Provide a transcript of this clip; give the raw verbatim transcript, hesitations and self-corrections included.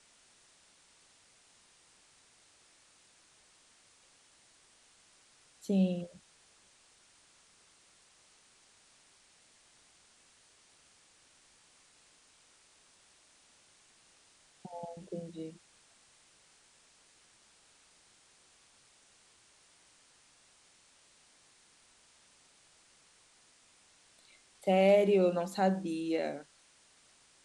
Sim. Ah, entendi. Sério, não sabia.